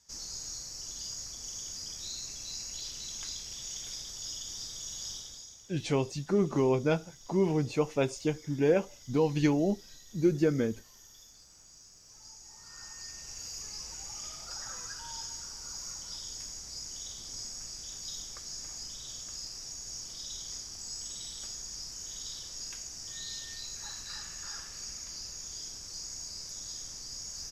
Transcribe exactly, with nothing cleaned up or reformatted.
Chantico Corona couvre une surface circulaire d'environ de diamètre.